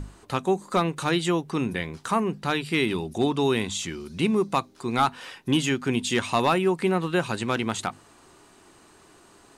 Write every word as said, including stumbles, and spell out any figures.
多国間海上訓練環太平洋合同演習リムパックがにじゅうくにちハワイ沖などで始まりました。